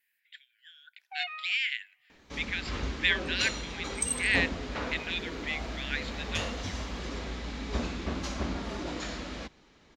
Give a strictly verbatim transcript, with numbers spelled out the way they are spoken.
to work again because they're not going to get another big rise in the dollar.